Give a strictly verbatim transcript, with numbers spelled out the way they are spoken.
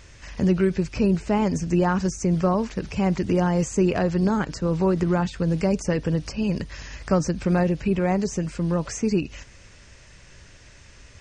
And the group of keen fans of the artists involved have camped at the I S C overnight to avoid the rush when the gates open at ten. Concert promoter Peter Anderson from Rock City